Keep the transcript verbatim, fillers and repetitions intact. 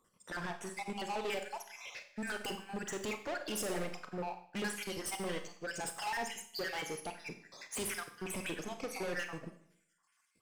trabajar tus líneas abiertas, no tengo mucho tiempo y solamente como los fines de semana tengo esas clases y a veces también, si son mis amigos, ¿no? Que celebran